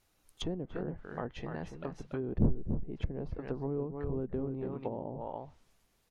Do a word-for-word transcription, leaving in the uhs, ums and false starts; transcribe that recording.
Jennifer, Marchioness of the Bude, Patroness of the Royal Caledonian Ball.